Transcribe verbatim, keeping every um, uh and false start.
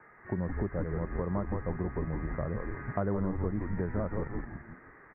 cunoscute ale unor formații sau grupuri muzicale, ale unor soliști deja sortiți.